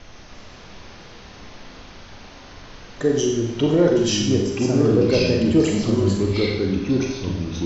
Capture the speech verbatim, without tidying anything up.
Как же дурак и швед, самый богатый актер, самый богатый актер, самый